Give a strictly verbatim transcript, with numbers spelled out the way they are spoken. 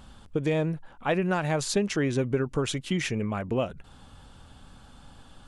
But then, I did not have centuries of bitter persecution in my blood.